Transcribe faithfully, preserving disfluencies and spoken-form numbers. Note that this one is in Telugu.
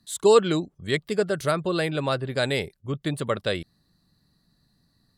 స్కోర్లు వ్యక్తిగత ట్రాంపోలైన్ల మాదిరిగానే గుర్తించబడతాయి.